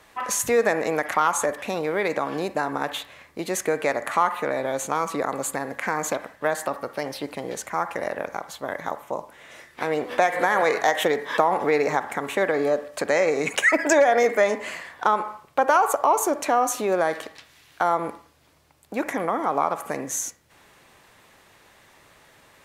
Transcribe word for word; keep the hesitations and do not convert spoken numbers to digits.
student in the class at Penn, you really don't need that much. You just go get a calculator. As long as you understand the concept, rest of the things you can use calculator. That was very helpful. I mean, back then we actually don't really have computer yet. Today you can do anything. Um, but that also tells you like, um, you can learn a lot of things